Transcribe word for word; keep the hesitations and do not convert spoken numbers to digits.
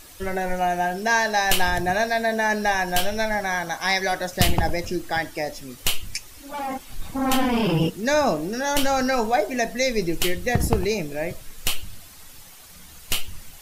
I have a lot of stamina, I bet you can't catch me. No, no, no, no, why will I play with you, kid? That's so lame, right?